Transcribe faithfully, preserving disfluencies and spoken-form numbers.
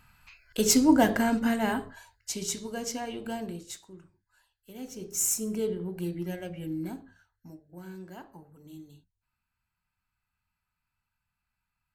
Ekibuga Kampala kye kibuga kya Uganda ekikulu era kye kisinga ebibuga ebirala byonna mu ggwanga obunene.